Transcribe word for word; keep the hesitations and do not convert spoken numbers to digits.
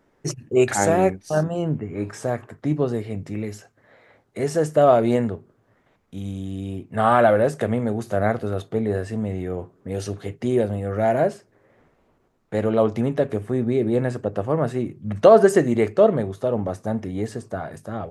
Cálidos. Exactamente, exacto, tipos de gentileza. Esa estaba viendo. Y no, la verdad es que a mí me gustan harto esas pelis así medio, medio subjetivas, medio raras. Pero la ultimita que fui, vi, vi en esa plataforma, sí. Todos de ese director me gustaron bastante y esa está, estaba